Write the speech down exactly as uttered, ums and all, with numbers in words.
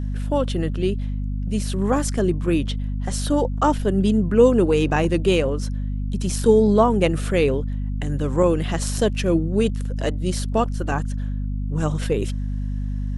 Fortunately, this rascally bridge has so often been blown away by the gales. It is so long and frail, and the Rhône has such a width at these spots that, well, faith,